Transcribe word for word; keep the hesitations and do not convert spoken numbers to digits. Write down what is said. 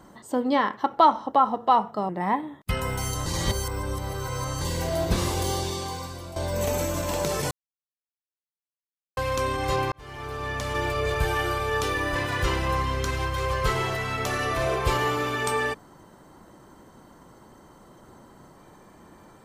sau nhà hấp bao hấp bao hấp bao còn đã